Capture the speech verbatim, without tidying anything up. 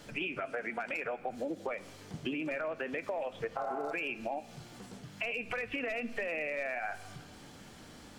viva per rimanere o comunque limerò delle cose, parleremo, e il presidente